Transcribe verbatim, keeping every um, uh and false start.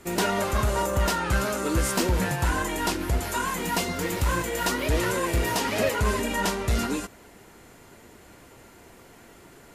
Well, let's do it.